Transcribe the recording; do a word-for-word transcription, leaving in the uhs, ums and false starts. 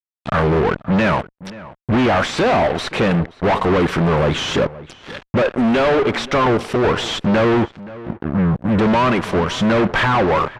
our Lord. Now, we ourselves can walk away from the relationship, but no external force, no demonic force, no power